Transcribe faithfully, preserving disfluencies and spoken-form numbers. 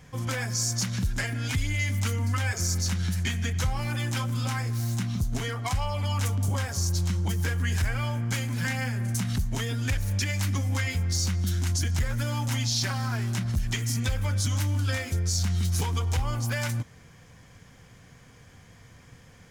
Best and leave the rest in the garden of life. We're all on a quest with every helping hand. We're lifting the weights. Together we shine. It's never too late for the bonds that